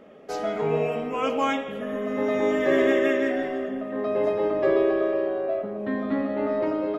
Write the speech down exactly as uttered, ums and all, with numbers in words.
Long as my